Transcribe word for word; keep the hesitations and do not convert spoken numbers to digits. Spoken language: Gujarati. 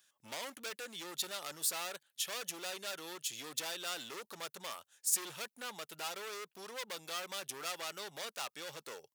માઉન્ટબેટન યોજના અનુસાર છ જુલાઈના રોજ યોજાયેલા લોકમતમાં સિલહટના મતદારોએ પૂર્વ બંગાળમાં જોડાવાનો મત આપ્યો હતો.